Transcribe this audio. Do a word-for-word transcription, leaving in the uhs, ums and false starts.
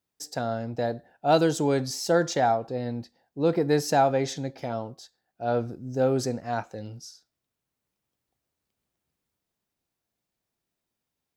time that others would search out and look at this salvation account of those in Athens.